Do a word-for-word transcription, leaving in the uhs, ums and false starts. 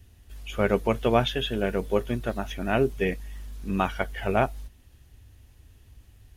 Su aeropuerto base es el Aeropuerto Internacional de Majachkalá.